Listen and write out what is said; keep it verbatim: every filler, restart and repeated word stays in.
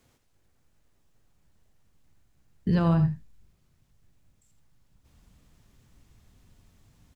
Rồi.